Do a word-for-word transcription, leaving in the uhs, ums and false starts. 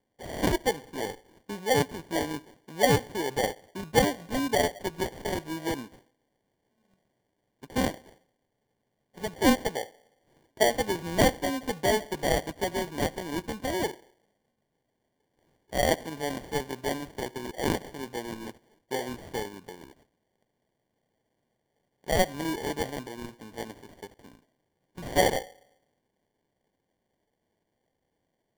Listen to it. We want to things, want to obey. We don't do that to get told we wouldn't. We can't. It's impossible. Pastor, there's nothing to boast about because there's nothing we can do. Actions on the surface demonstrate that we actually believe what we say we believe. God knew Abraham believed in Genesis fifteen. He said it.